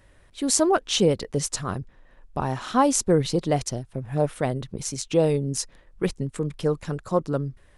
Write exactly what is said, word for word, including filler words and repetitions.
She was somewhat cheered at this time by a high-spirited letter from her friend Missus Jones, written from Killancodlem.